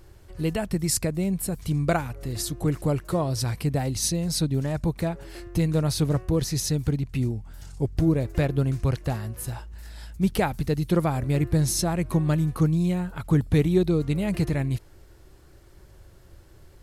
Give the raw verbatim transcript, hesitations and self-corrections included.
Le date di scadenza timbrate su quel qualcosa che dà il senso di un'epoca tendono a sovrapporsi sempre di più, oppure perdono importanza. Mi capita di trovarmi a ripensare con malinconia a quel periodo di neanche tre anni fa.